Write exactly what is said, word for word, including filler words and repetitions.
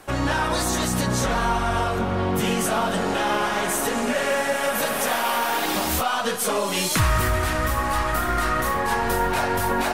Told me